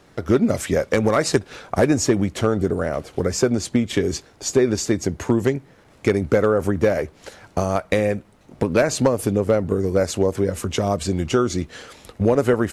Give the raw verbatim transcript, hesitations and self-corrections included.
good enough yet. And when I said, I didn't say we turned it around. What I said in the speech is the state of the state's improving, getting better every day. Uh, and but last month in November, the last month we have for jobs in New Jersey, one of every